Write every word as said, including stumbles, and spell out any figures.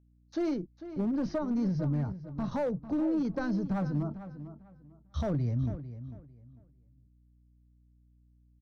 所以我们的上帝是什么呀？他好公义，但是他什么？好怜悯。